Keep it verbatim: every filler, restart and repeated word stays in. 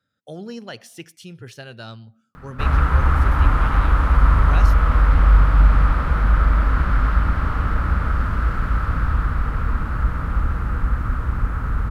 only like sixteen percent of them were making more than fifty grand a year. The rest